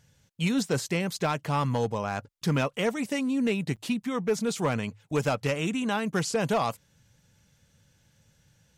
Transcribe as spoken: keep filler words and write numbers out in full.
Use the Stamps dot com mobile app to mail everything you need to keep your business running with up to eighty-nine percent off